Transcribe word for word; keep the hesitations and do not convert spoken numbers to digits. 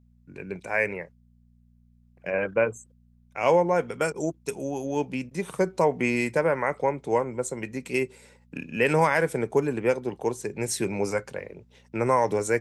الامتحان يعني. آه بس اه والله ب- ب- وبت- و- وبيديك خطة وبيتابع معاك وان تو وان، مثلا بيديك ايه، لان هو عارف ان كل اللي بياخدوا الكورس نسيوا المذاكرة يعني، ان انا اقعد